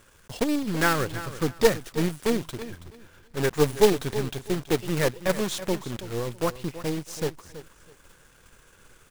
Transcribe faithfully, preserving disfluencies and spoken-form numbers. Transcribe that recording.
The whole narrative of her death revolted him, and it revolted him to think that he had ever spoken to her of what he held sacred.